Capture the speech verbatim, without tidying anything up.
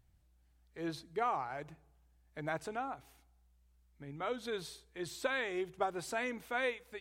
is God, and that's enough. I mean, Moses is saved by the same faith that